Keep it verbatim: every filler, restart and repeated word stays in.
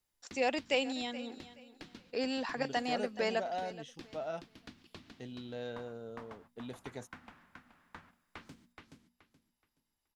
اختيار التاني يعني. ايه الحاجة التانية الاختيار اللي في التاني بالك؟ بقى نشوف بقى ال- الافتكاسات.